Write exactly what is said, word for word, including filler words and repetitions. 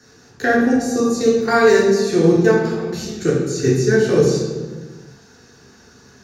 该公司经阿联酋央行批准且接受其